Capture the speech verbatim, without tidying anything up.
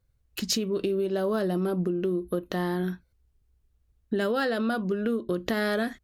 kicibo i wi lawala ma bulu otara. Lawala ma bulu otara